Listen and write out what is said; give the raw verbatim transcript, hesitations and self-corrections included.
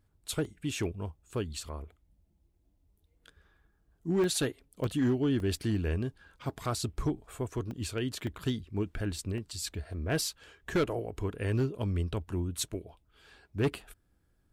Tre visioner for Israel. U S A og de øvrige vestlige lande har presset på for at få den israelske krig mod palæstinensiske Hamas kørt over på et andet og mindre blodigt spor. Væk